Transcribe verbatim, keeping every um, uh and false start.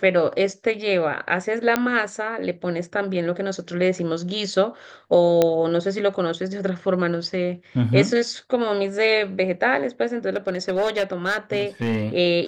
pero este lleva, haces la masa, le pones también lo que nosotros le decimos guiso, o no sé si lo conoces de otra forma, no sé. Ujú. Eso es como un mix de vegetales, pues entonces le pones cebolla, tomate, Sí. eh,